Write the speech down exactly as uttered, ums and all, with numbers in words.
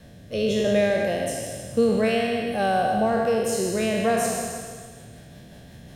Asian Americans who ran uh, markets, who ran restaurants.